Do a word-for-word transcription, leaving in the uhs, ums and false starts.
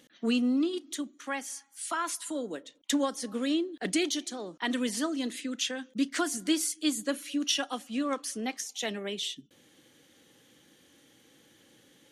We need to press fast forward towards a green, a digital and a resilient future, because this is the future of Europe's next generation.